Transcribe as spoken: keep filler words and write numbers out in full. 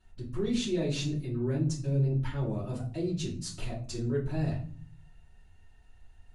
Depreciation in rent earning power of agents kept in repair.